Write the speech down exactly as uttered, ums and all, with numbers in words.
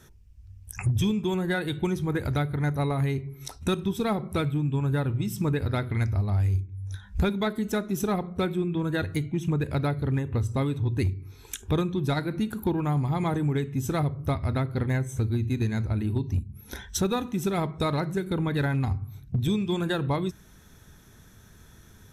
जून दोन हजार एकोणीस मध्ये अदा करण्यात आला आहे, तर दुसरा हप्ता जून दोन हजार वीस मध्ये अदा करण्यात आला आहे. थकबाकीचा तिसरा हप्ता जून दोन हजार एकवीस मध्ये अदा करणे प्रस्तावित होते, परंतु जागतिक कोरोना महामारीमुळे तिसरा हप्ता अदा करण्यास स्थगिती देण्यात आली होती. सदर तिसरा हप्ता राज्य कर्मचाऱ्यांना जून दोन हजार बावीस